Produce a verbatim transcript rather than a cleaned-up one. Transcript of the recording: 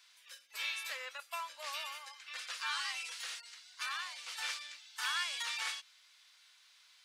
Triste me pongo. Ay, ay, ay.